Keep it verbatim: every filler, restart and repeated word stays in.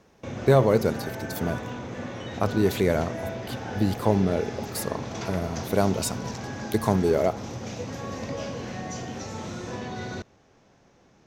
Det har varit väldigt viktigt för mig att vi är flera och vi kommer också eh, förändra samhället. Det kommer vi göra.